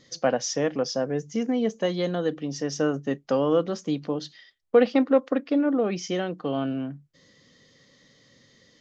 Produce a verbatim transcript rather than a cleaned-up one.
para hacerlo, ¿sabes? Disney está lleno de princesas de todos los tipos. Por ejemplo, ¿por qué no lo hicieron con